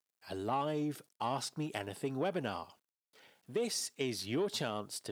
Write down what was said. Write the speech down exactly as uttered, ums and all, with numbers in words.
a live Ask Me Anything webinar. This is your chance to